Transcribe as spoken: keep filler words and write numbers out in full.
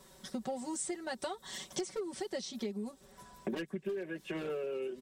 Parce que pour vous, c'est le matin. Qu'est-ce que vous faites à Chicago ? Eh bien, écoutez, avec euh,